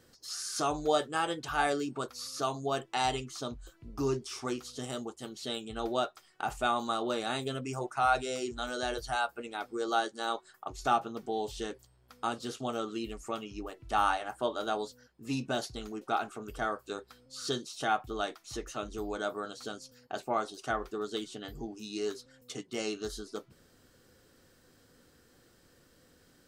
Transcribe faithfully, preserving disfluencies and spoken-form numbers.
somewhat, not entirely, but somewhat adding some good traits to him, with him saying, you know what, I found my way. I ain't gonna be Hokage. None of that is happening. I've realized now I'm stopping the bullshit. I just want to lead in front of you and die. And I felt that that was the best thing we've gotten from the character since chapter like six hundred or whatever, in a sense, as far as his characterization and who he is today. This is the